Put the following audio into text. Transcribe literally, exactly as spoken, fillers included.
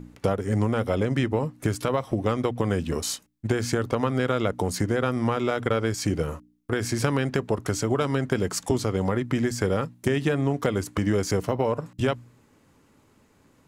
en una gala en vivo que estaba jugando con ellos. De cierta manera la consideran malagradecida, precisamente porque seguramente la excusa de Mary Pili será que ella nunca les pidió ese favor y a